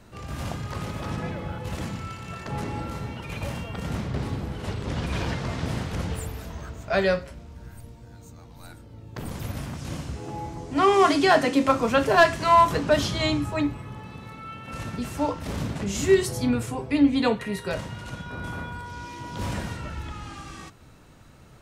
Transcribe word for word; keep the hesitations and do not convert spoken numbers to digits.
Allez hop. Non les gars, attaquez pas quand j'attaque. Non, faites pas chier, il me faut une... Il faut juste, il me faut une ville en plus quoi.